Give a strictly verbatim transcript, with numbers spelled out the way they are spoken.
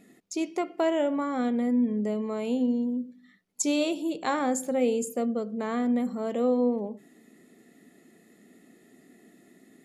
चित परमानंदमयी। जेहि आश्रय सब ज्ञान हरो।